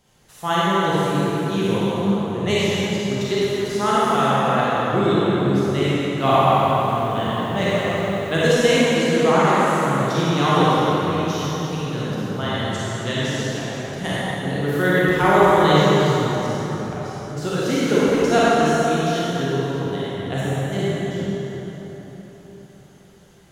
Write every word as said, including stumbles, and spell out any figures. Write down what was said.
final defeat of evil among the nations, which is personified by a ruler who is named God in the land of Megiddo. Now this name is derived from the genealogy of ancient kingdoms and lands in Genesis chapter ten, and it referred to powerful nations. So Ezekiel picks up this ancient biblical name as an image.